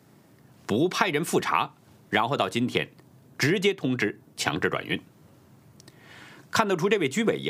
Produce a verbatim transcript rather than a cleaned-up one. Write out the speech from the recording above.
不派人复查，然后到今天直接通知强制转运。看得出这位居委